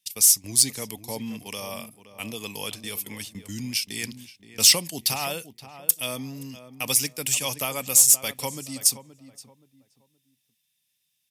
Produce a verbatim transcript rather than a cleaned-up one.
was Musiker bekommen oder andere Leute, die auf irgendwelchen Bühnen stehen. Das ist schon brutal, ähm, aber es liegt natürlich auch daran, dass es bei Comedy zu